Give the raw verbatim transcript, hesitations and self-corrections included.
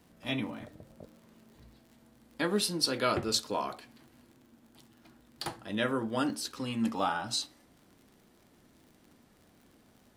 Anyway, ever since I got this clock, I never once cleaned the glass.